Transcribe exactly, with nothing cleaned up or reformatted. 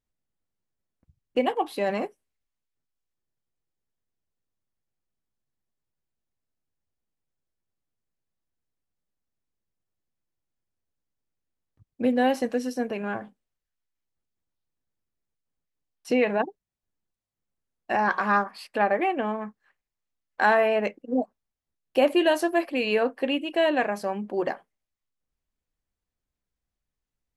¿Tienes opciones? Mil novecientos sesenta y nueve. Sí, ¿verdad? Ah, ah, claro que no. A ver, ¿qué filósofo escribió Crítica de la razón pura?